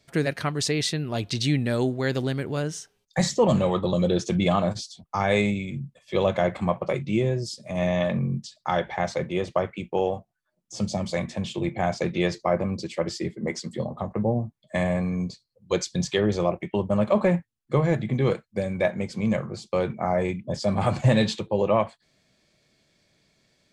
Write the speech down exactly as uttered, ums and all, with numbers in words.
After that conversation, like, did you know where the limit was? I still don't know where the limit is, to be honest. I feel like I come up with ideas and I pass ideas by people. Sometimes I intentionally pass ideas by them to try to see if it makes them feel uncomfortable. And what's been scary is a lot of people have been like, okay, go ahead, you can do it. Then that makes me nervous, but I, I somehow managed to pull it off.